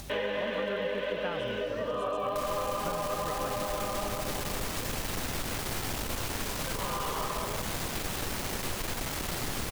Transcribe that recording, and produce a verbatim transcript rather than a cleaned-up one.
one hundred fifty thousand.